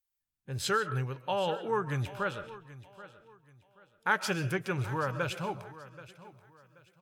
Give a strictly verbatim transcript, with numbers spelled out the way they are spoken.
and certainly with all organs present. Accident victims were our best hope.